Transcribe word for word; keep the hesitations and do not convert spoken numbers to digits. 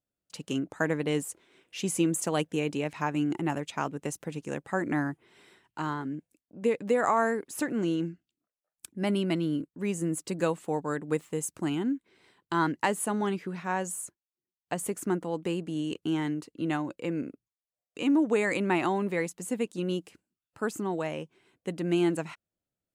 ticking. Part of it is she seems to like the idea of having another child with this particular partner. Um, there, there are certainly many, many reasons to go forward with this plan. Um, as someone who has a six-month-old baby and, you know, am, am aware in my own very specific, unique, personal way the demands of